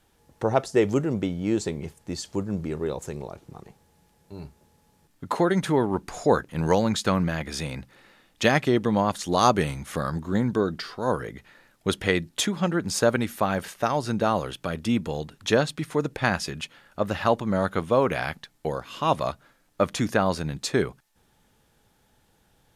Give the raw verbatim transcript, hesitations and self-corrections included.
perhaps they wouldn't be using if this wouldn't be a real thing like money. Mm. According to a report in Rolling Stone magazine, Jack Abramoff's lobbying firm, Greenberg Traurig, was paid two hundred seventy-five thousand dollars by Diebold just before the passage of the Help America Vote Act, or HAVA, of two thousand two.